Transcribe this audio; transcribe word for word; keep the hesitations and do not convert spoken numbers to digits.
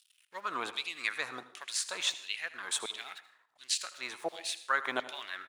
Robin was beginning a vehement protestation that he had no sweetheart, when Stuteley's voice broke in upon him.